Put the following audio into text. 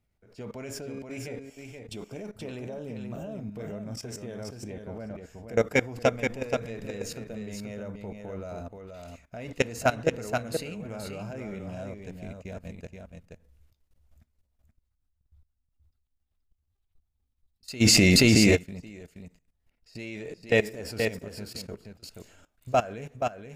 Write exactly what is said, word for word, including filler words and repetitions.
Yo por eso yo dije, dije, yo creo que él era alemán, pero no sé si era austríaco. Bueno, creo que justamente de, de eso también era un poco la... Ah, interesante, pero bueno, sí, lo has adivinado definitivamente. Sí, sí, sí, sí, definitivamente. Sí, de, de, eso siempre, eso siempre. Vale, vale.